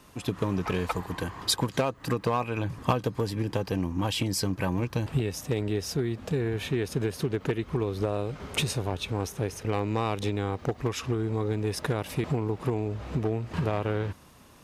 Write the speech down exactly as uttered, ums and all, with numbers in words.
Nu știu pe unde trebuie făcute. Scurtat trotuarele, altă posibilitate nu. Mașini sunt prea multe. Este înghesuit și este destul de periculos, dar ce să facem? Asta este la marginea pocloșului, mă gândesc că ar fi un lucru bun, dar